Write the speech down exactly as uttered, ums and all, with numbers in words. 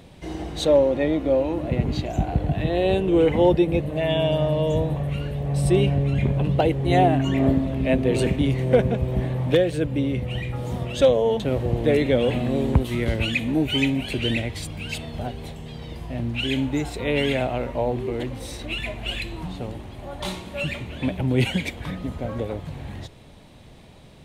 So there you go, ayan siya. And we're holding it now. See? Ang bait niya. And there's a bee. There's a bee. So, so there you go. We are moving to the next spot. And in this area are all birds. So, may amoy yung kagalaw.